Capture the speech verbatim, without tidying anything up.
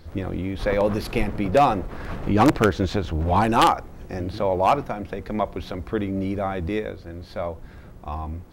You know, you say, oh, this can't be done. A young person says, why not? And so a lot of times they come up with some pretty neat ideas. And so um,